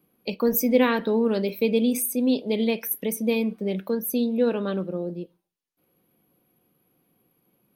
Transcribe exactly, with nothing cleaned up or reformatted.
È considerato uno dei fedelissimi dell'ex presidente del Consiglio Romano Prodi.